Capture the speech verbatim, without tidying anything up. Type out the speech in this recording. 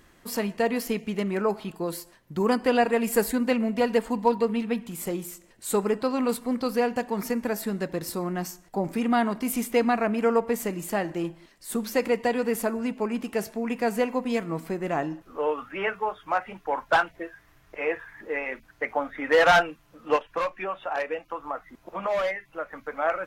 sanitarios y epidemiológicos durante la realización del Mundial de Fútbol dos mil veintiséis, sobre todo en los puntos de alta concentración de personas, confirma a Notisistema Ramiro López Elizalde, subsecretario de Salud y Políticas Públicas del Gobierno Federal. Los riesgos más importantes es eh, se consideran los propios a eventos masivos. Uno es las enfermedades